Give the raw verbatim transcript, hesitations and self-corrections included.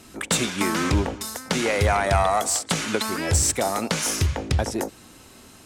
To you, the A I asked, looking askance, as it